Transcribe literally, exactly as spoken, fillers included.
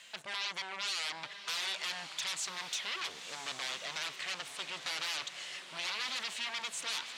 By the rain, I am tossing and turning in the night, and I've kind of figured that out. We only have a few minutes left.